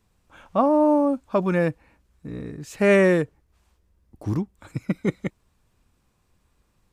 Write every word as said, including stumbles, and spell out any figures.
아, 화분에 새 구루?